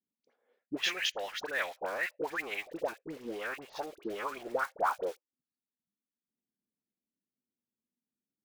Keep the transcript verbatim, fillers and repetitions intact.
Mi sono esposto alle opere provenienti dal filiere di San Piero Illimaccato.